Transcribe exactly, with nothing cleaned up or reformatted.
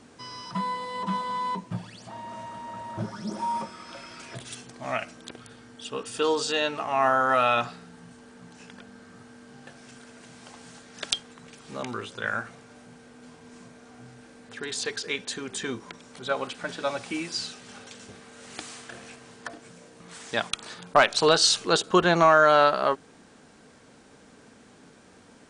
Alright, so it fills in our uh, numbers there. three six eight two two. Is that what's printed on the keys? Yeah. Alright, so let's let's put in our uh,